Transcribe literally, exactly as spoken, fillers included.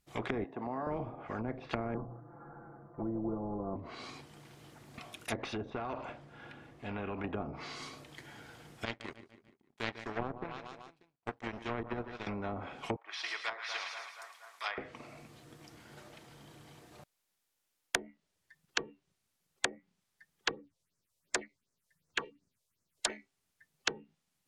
Okay, tomorrow or next time we will um, X this out and it'll be done. Thank you. Thanks for watching. Hope you enjoyed this and uh, hope to see you back soon. Bye.